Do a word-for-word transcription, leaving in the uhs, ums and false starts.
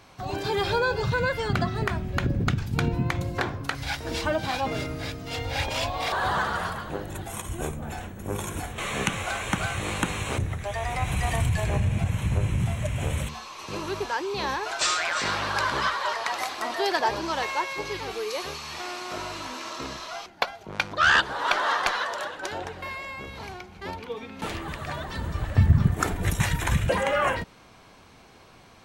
어, 다리 하나도 하나 세웠다 하나. 발로 밟아버려. 이거 왜 이렇게 낮냐? 앞쪽에다 낮은 거랄까? 사실 잘 보이게?